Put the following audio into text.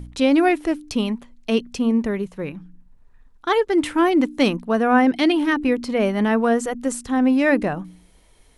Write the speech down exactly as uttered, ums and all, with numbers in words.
January fifteenth, eighteen thirty-three. I have been trying to think whether I am any happier today than I was at this time a year ago.